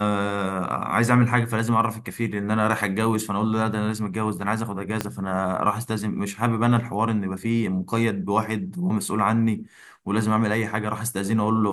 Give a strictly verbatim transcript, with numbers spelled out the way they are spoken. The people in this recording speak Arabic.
آه عايز اعمل حاجه، فلازم اعرف الكفيل ان انا رايح اتجوز، فانا اقول له لا ده انا لازم اتجوز، ده انا عايز اخد اجازه، فانا راح استلزم. مش حابب انا الحوار ان يبقى فيه مقيد بواحد هو مسؤول عني ولازم اعمل اي حاجه اروح استاذنه اقول له